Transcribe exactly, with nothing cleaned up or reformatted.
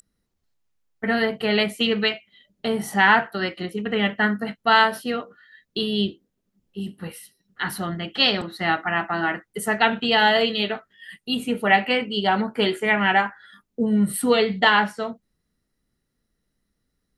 Pero ¿de qué le sirve? Exacto, ¿de qué le sirve tener tanto espacio y, y pues, ¿a son de qué? O sea, para pagar esa cantidad de dinero. Y si fuera que, digamos, que él se ganara un sueldazo,